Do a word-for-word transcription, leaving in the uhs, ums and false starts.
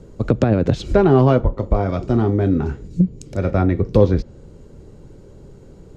Vaikka päivä tässä. Tänään on haipakka päivä, tänään mennään. Vedetään niinku tosissaan.